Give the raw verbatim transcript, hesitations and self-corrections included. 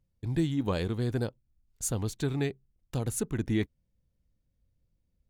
എന്റെ ഈ വയറുവേദന സെമസ്റ്ററിനെ തടസ്സപ്പെടുത്തിയെ